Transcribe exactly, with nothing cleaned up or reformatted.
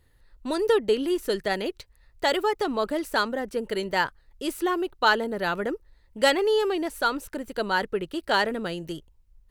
ముందు ఢిల్లీ సుల్తానేట్, తరువాత మొఘల్ సామ్రాజ్యం క్రింద ఇస్లామిక్ పాలన రావడం, గణనీయమైన సాంస్కృతిక మార్పిడికి కారణమైంది.